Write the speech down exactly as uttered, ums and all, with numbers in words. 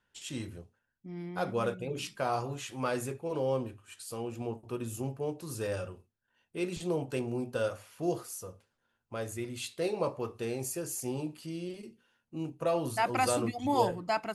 combustível. Agora tem os Hum, carros mais econômicos, que são os motores um ponto zero. Eles não têm muita força, mas eles têm uma potência assim que para dá para usar no subir o morro? dia. Dá para